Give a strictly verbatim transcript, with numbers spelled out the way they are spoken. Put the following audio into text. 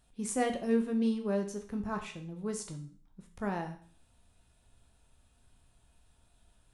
He said over me words of compassion, of wisdom, of prayer.